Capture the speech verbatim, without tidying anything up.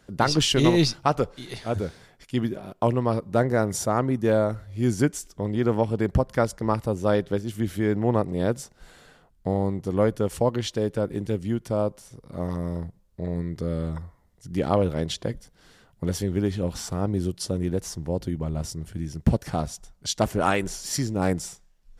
Dankeschön. Ich, ich, warte, warte. Ich gebe auch nochmal Danke an Sami, der hier sitzt und jede Woche den Podcast gemacht hat seit weiß ich wie vielen Monaten jetzt und Leute vorgestellt hat, interviewt hat äh, und äh, die Arbeit reinsteckt. Und deswegen will ich auch Sami sozusagen die letzten Worte überlassen für diesen Podcast. Staffel eins, Season eins.